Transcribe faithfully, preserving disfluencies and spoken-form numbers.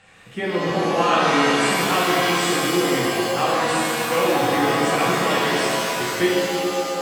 Kim, a whole lot of you see how the piece is doing, how this goes, because it sounds like it's, it's big.